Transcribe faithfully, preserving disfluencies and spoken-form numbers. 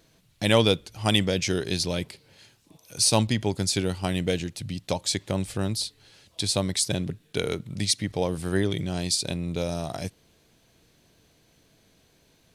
I know that Honey Badger is like, some people consider Honey Badger to be toxic conference to some extent, but uh, these people are really nice, and uh, I